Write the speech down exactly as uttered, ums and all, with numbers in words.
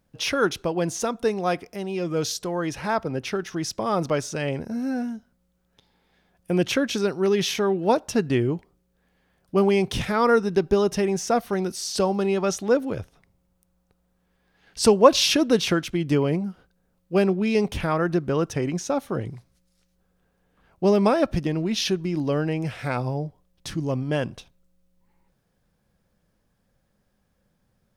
church. But when something like any of those stories happen, the church responds by saying, eh. And the church isn't really sure what to do when we encounter the debilitating suffering that so many of us live with. So what should the church be doing when we encounter debilitating suffering? Well, in my opinion, we should be learning how to lament.